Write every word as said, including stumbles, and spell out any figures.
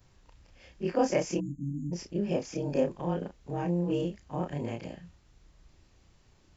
Because as Singaporeans, you have seen them all one way or another.